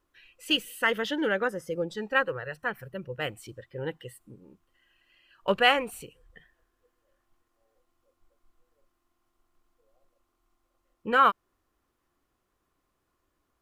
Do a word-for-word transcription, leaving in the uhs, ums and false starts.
Sì, stai facendo una cosa e sei concentrato, ma in realtà nel frattempo pensi, perché non è che... O pensi... No,